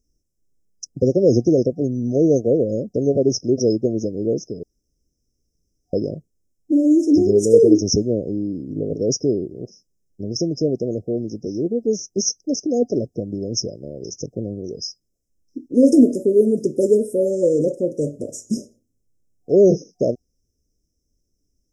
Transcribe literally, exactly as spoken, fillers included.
Pero como decir que el repo es un muy buen juego, ¿eh? Tengo varios clips ahí con mis amigos que... Allá. Y yo luego les enseño, y la verdad es que... Uf, me gusta mucho meterme en el juego multiplayer. Yo creo que es, es más que nada por la convivencia, ¿no? De estar con amigos. El último que jugué multiplayer fue Left four Dead dos. Uf,